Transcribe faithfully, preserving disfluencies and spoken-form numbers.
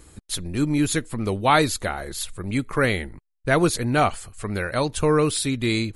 Some new music from the Wise Guys from Ukraine. That was Enough from their El Toro C D,